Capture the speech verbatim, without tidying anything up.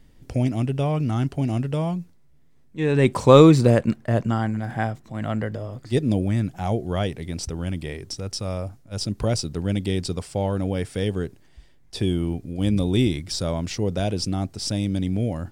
point underdog, nine-point underdog. Yeah, they closed at at nine and a half point underdogs. Getting the win outright against the Renegades. That's uh that's impressive. The Renegades are the far and away favorite to win the league, so I'm sure that is not the same anymore.